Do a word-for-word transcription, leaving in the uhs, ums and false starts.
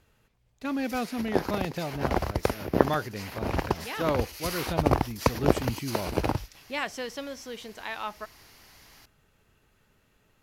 Tell me about some of your clientele now, like uh, your marketing clientele. Yeah. So what are some of the solutions you offer? Yeah, so some of the solutions I offer